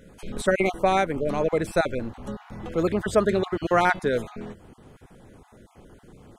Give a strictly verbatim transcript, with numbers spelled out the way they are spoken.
starting at five and going all the way to seven. If you're looking for something a little bit more active,